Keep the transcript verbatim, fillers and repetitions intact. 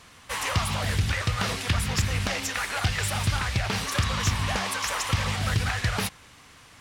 Тело стонет, преданно, руки послушные, плети на грани сознания. Все, что расщепляется, все, что горит на грани.